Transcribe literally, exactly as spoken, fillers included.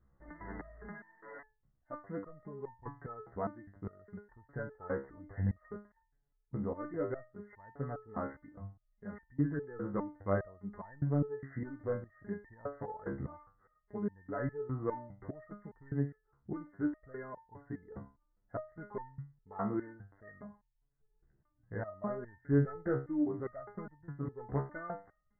Herzlich willkommen zu unserem Podcast zwanzig zwölf mit Christian Zeitz und Henning Fritz. Unser heutiger Gast ist Schweizer Nationalspieler. Er spielte in der Saison zweitausenddreiundzwanzig vierundzwanzig für den T H V Eisenach, wurde in der gleichen Saison Torschützenkönig und Swiss Player of the Year. Herzlich willkommen, Manuel Zehner. Ja, Manuel, vielen Dank, dass du unser Gast heute bist in unserem Podcast.